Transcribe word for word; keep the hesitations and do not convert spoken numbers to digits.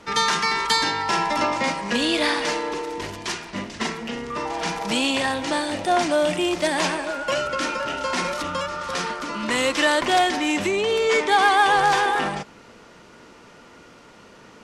Mira, mi alma dolorida, negra de mi vida.